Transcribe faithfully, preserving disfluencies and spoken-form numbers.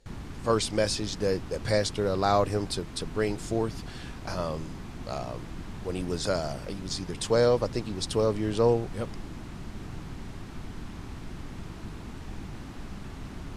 first message that, that Pastor allowed him to, to bring forth um, uh, when he was uh, he was either twelve. I think he was twelve years old. Yep.